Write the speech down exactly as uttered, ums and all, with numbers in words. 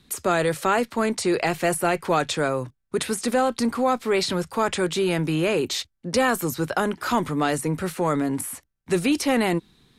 Spyder five point two F S I Quattro, which was developed in cooperation with Quattro GmbH, dazzles with uncompromising performance. The V ten engine